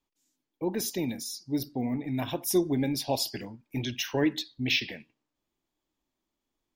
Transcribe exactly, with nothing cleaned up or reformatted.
Augustinus was born in the Hutzel Women's Hospital in Detroit, Michigan.